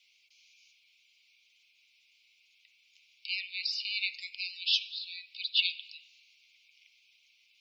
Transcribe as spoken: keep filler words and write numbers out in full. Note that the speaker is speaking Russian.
Первая серия, как я нашел свою перчатку.